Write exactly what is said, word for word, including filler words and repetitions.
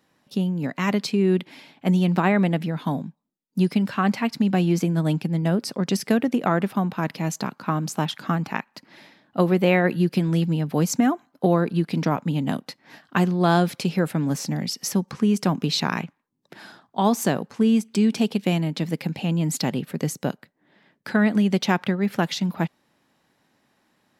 your attitude, and the environment of your home. You can contact me by using the link in the notes or just go to the art of home podcast dot com slash contact. Over there, you can leave me a voicemail or you can drop me a note. I love to hear from listeners, so please don't be shy. Also, please do take advantage of the companion study for this book. Currently, the chapter reflection question